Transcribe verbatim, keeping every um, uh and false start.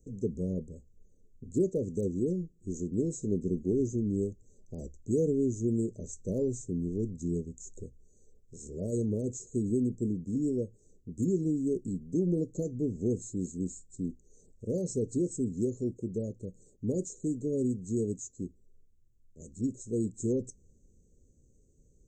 да баба. Дед овдовел и женился на другой жене, а от первой жены осталась у него девочка. Злая мачеха ее не полюбила, била ее и думала, как бы вовсе извести. Раз отец уехал куда-то, мачеха и говорит девочке: «Поди к своей тетке,